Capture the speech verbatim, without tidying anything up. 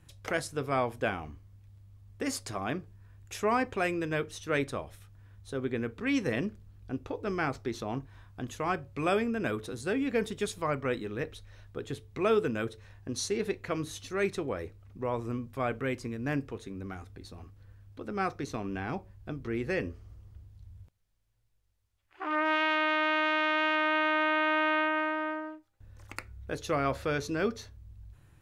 press the valve down. This time, try playing the note straight off. So we're going to breathe in and put the mouthpiece on and try blowing the note as though you're going to just vibrate your lips, but just blow the note and see if it comes straight away rather than vibrating and then putting the mouthpiece on. Put the mouthpiece on now and breathe in. Let's try our first note.